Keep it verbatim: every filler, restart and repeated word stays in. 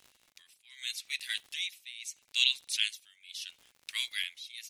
performance with her three-phase total transformation program. She is